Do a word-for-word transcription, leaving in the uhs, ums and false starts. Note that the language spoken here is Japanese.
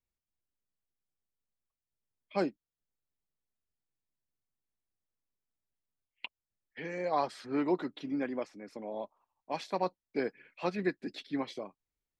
はい。へえ、あ、すごく気になりますね。その、アシタバって初めて聞きました。